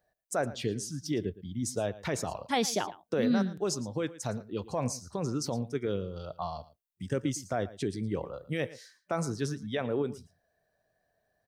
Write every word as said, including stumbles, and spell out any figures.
占全世界的比例实在太少了，太小。对，嗯、那为什么会产有矿石？矿石是从这个啊、呃、比特币时代就已经有了，因为当时就是一样的问题。